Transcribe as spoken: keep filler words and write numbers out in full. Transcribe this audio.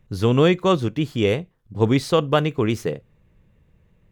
জনৈক জ্যোতিষীয়ে ভৱিষ্যতবাণী কৰিছে